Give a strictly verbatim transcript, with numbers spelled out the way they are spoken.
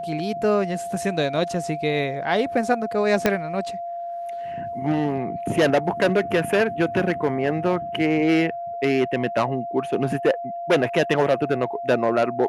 tranquilito, ya se está haciendo de noche, así que ahí pensando qué voy a hacer en la noche. Mm, si andas buscando qué hacer, yo te recomiendo que eh, te metas a un curso. No sé si te, bueno, es que ya tengo rato de no, de no hablar